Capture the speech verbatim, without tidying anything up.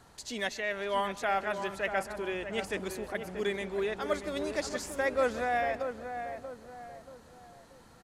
Ścina się, wyłącza, każdy przekaz, który nie chce go słuchać, z góry neguje. A może to wynikać też z tego, że